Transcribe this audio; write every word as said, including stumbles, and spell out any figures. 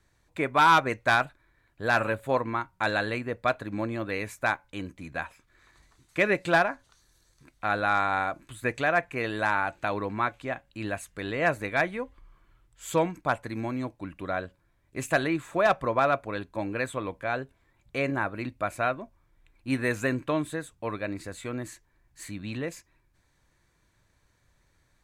que va a vetar la reforma a la ley de patrimonio de esta entidad. ¿Qué declara? A la, pues declara que la tauromaquia y las peleas de gallo son patrimonio cultural. Esta ley fue aprobada por el Congreso local en abril pasado y desde entonces organizaciones civiles